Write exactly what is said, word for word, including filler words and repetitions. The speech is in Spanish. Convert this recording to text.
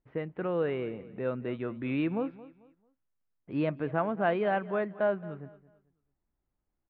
centro de, de donde yo vivimos y empezamos ahí a dar vueltas, nos